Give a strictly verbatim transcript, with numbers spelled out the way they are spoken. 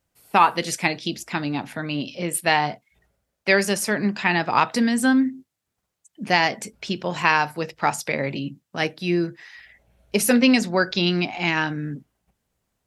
thought that just kind of keeps coming up for me is that there's a certain kind of optimism that people have with prosperity. Like you, if something is working, um,